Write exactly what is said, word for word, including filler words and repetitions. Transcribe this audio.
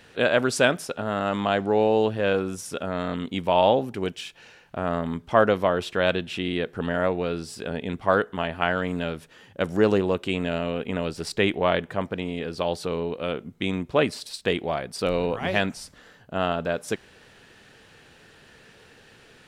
Ever since, uh, my role has um, evolved, which um, part of our strategy at Premera was, uh, in part, my hiring of of really looking, uh, you know, as a statewide company, is also uh, being placed statewide. So right. hence uh, that.